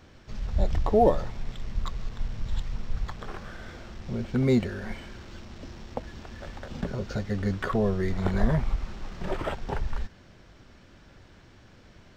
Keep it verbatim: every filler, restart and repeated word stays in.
at the core with the meter. That looks like a good core reading there.